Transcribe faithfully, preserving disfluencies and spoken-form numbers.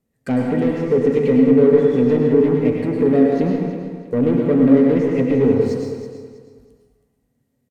Cartilage-specific antibodies present during acute relapsing polychondritis episodes.